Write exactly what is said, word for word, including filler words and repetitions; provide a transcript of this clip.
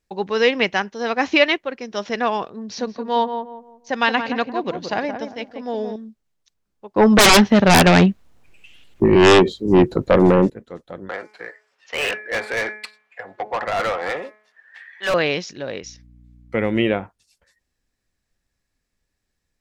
tampoco puedo irme tanto de vacaciones porque entonces no son como semanas que no cobro, ¿sabes? Entonces es como un, un balance raro ahí. Sí, sí, totalmente, totalmente. Sí. Es, es, es un poco raro, ¿eh? Lo es, lo es. Pero mira,